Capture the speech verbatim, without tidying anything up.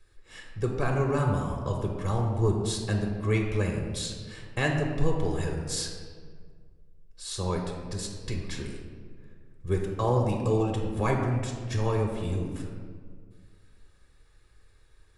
The panorama of the brown woods and the grey plains and the purple hills, saw it distinctly, with all the old vibrant joy of youth.